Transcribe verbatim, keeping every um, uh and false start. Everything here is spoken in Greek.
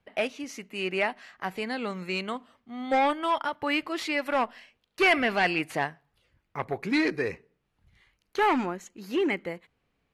Έχει εισιτήρια Αθήνα-Λονδίνο μόνο από είκοσι ευρώ και με βαλίτσα. Αποκλείεται. Κι όμως γίνεται.